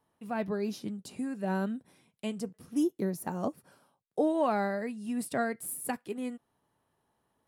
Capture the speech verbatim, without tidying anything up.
vibration to them and deplete yourself, or you start sucking in